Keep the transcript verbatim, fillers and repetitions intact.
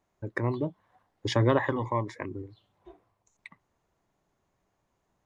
الكلام ده، وشغالة حلو خالص يعني.